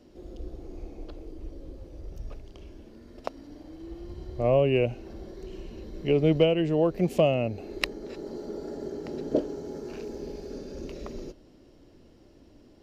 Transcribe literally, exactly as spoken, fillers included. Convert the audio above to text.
Oh yeah, those new batteries are working fine.